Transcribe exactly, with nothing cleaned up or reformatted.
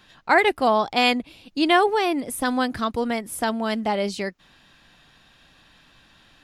article. And you know when someone compliments someone that is your